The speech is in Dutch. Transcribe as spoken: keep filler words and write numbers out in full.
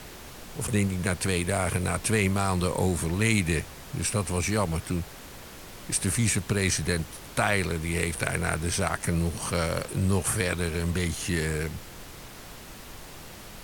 Of nee, niet na twee dagen, na twee maanden overleden. Dus dat was jammer. Toen is de vicepresident Tyler, die heeft daarna de zaken nog, uh, nog verder een beetje... Uh,